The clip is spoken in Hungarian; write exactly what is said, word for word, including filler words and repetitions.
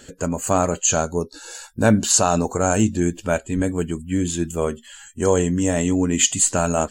a fáradtságot, nem szánok rá időt, mert én meg vagyok győződve, hogy jaj, milyen jól és tisztán lát